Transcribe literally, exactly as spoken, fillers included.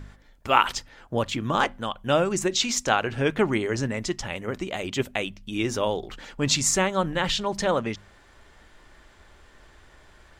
But what you might not know is that she started her career as an entertainer at the age of eight years old, when she sang on national television.